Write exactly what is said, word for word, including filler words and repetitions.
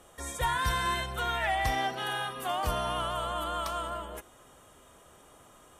Shine forevermore.